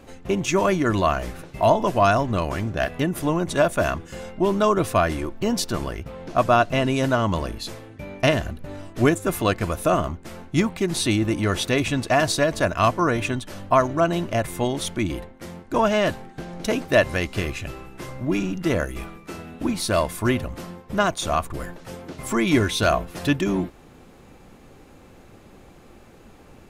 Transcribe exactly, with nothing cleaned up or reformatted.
Enjoy your life, all the while knowing that Influence F M will notify you instantly about any anomalies. And with the flick of a thumb, you can see that your station's assets and operations are running at full speed. Go ahead, take that vacation. We dare you. We sell freedom, not software. Free yourself to do